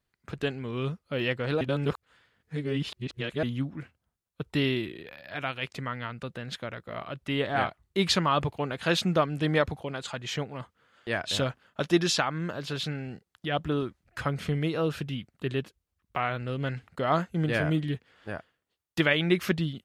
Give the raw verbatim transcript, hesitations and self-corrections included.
på den måde, og jeg går heller ikke nu. Jeg går i jul. Og det er der rigtig mange andre danskere, der gør. Og det er ja. ikke så meget på grund af kristendommen, det er mere på grund af traditioner. Ja, ja. Så, og det er det samme, altså sådan, jeg er blevet konfirmeret, fordi det er lidt bare noget, man gør i min ja. familie. Ja. Det var egentlig ikke, fordi